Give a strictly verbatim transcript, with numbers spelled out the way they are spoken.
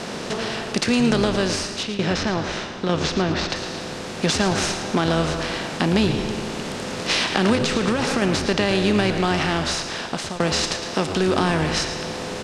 Between the lovers she herself loves most, yourself, my love, and me, and which would reference the day you made my house a forest of blue iris.